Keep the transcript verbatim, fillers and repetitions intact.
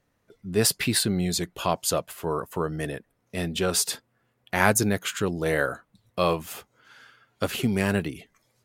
this piece of music pops up for, for a minute and just adds an extra layer of, of humanity